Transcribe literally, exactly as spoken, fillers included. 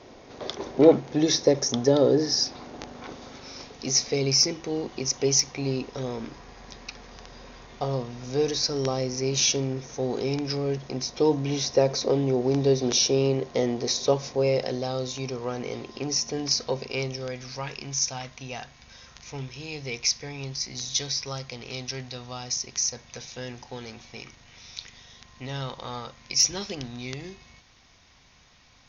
what BlueStacks does is fairly simple. It's basically um, a virtualization for Android. Install BlueStacks on your Windows machine, and the software allows you to run an instance of Android right inside the app. From here, the experience is just like an Android device, except the phone calling thing. Now, uh, it's nothing new.